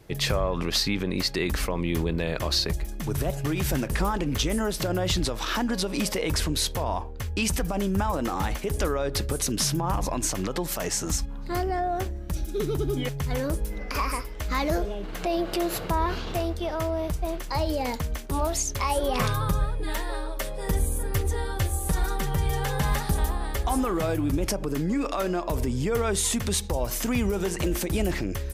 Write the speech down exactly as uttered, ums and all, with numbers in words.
a child receive an Easter egg from you when they are sick. With that brief and the kind and generous donations of hundreds of Easter eggs from Spar, Easter Bunny Mel and I hit the road to put some smiles on some little faces. Hello. Hello. Hello. Thank you, Spar. Thank you, O F M. Aya. Most Aya. On the road, we met up with a new owner of the Euro Super Spar Three Rivers in Vereeniging.